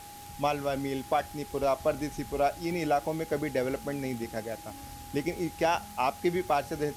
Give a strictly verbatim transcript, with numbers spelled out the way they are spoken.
मालवा मिल, पाटनीपुरा, परदेसीपुरा, इन इलाकों में कभी डेवलपमेंट नहीं देखा गया था। लेकिन क्या आपके भी पार्षद